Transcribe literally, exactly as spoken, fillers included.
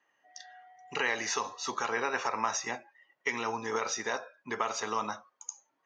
Realizó su carrera de farmacia en la Universidad de Barcelona.